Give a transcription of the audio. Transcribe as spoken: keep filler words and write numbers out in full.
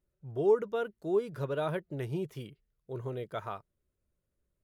Board पर कोई घबराहट नहीं थी, उन्होंने कहा.